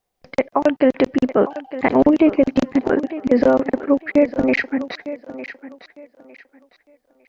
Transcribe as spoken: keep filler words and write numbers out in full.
That all guilty people, and only guilty people, deserve appropriate punishment.